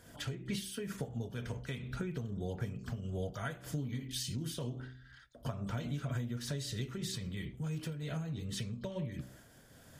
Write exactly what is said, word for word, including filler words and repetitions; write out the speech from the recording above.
取必須服務嘅途徑，推動和平同和解，賦予少數群體以及係弱勢社區成員為敘利亞形成多元